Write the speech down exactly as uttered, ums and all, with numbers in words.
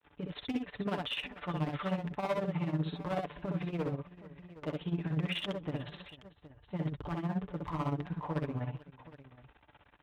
It speaks much for my friend Aldenham's breadth of view that he understood this and planned the pond accordingly.